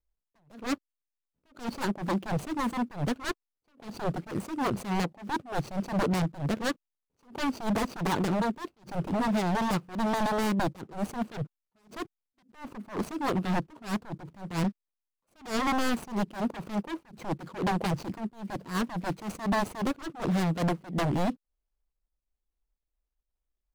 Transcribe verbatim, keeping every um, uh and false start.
Đắk Lắk. Theo cáo trạng của Viện Kiểm sát Nhân dân tỉnh Đắk Lắk, trong quá trình thực hiện xét nghiệm sàng lọc covid mười chín trên địa bàn tỉnh Đắk Lắk, chính Quang Trí đã chỉ đạo Đặng Minh Tuyết và Trần Thị Ngân Hằng liên lạc với Đinh Manila để tạm ứng sinh phẩm, hóa chất, vật tư phục vụ xét nghiệm và hợp thức hóa thủ tục thanh toán. Sau đó, Lina xin ý kiến của Phan Quốc Việt, Chủ tịch Hội đồng Quản trị Công ty Việt Á về việc cho xê bê xê Đắk Lắk nhận hàng và được Việt đồng ý.